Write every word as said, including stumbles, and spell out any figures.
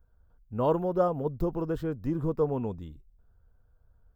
নর্মদা মধ্যপ্রদেশের দীর্ঘতম নদী।